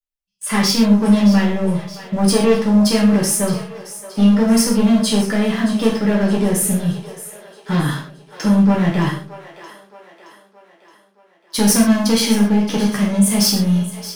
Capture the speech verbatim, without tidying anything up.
사시음꾼인 말로 모제를 통제함으로써 임금을 속이는 쥐가에 함께 돌아가게 되었으니 아, 돈벌하라. 조선왕조실록을 기록하는 사신이